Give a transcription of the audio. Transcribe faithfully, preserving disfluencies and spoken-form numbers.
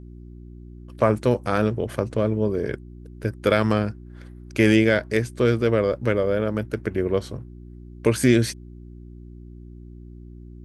Faltó algo, faltó algo de, de trama que diga esto es de verdad, verdaderamente peligroso. Por si,